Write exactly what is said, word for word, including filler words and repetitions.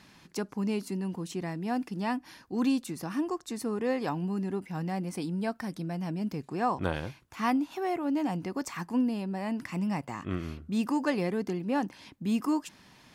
직접 보내주는 곳이라면 그냥 우리 주소, 한국 주소를 영문으로 변환해서 입력하기만 하면 되고요. 네. 단 해외로는 안 되고 자국 내에만 가능하다. 음. 미국을 예로 들면 미국